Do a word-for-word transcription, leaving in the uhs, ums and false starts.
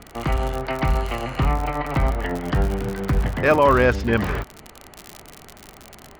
L R S Nimbus.